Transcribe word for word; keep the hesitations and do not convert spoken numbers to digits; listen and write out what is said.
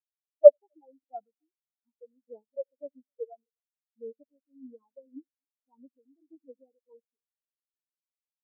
కొత్త క్లయింట్ కాబట్టి అతను జాగ్రత్తగా తీసుకోవాలి, లేకపోతే ఈ ఆదాయం తాను తొందరగా చేజారిపోవచ్చు.